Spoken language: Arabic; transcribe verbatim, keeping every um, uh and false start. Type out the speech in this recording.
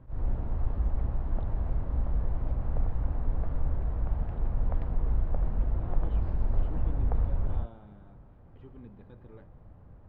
لا بشوف بشوف ان الدكاترة بشوف ان الدكاترة لا